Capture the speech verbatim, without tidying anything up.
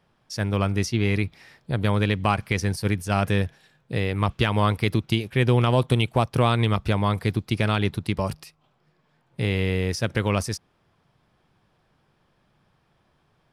essendo olandesi veri, abbiamo delle barche sensorizzate, eh, mappiamo anche tutti, credo una volta ogni quattro anni mappiamo anche tutti i canali e tutti i porti, e sempre con la stessa